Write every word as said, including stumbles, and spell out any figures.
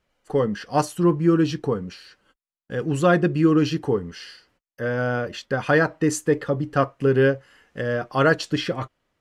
koymuş. Astrobiyoloji koymuş. E, uzayda biyoloji koymuş. E, işte hayat destek habitatları, e, araç dışı